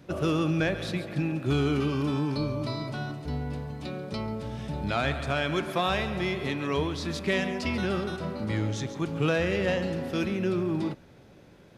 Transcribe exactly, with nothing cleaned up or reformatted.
with a Mexican girl. Nighttime would find me in Rose's cantina. Music would play and Felina would